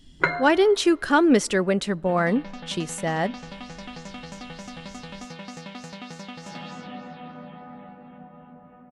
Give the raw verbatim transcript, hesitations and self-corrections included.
"Why didn't you come, Mister Winterbourne?" she said.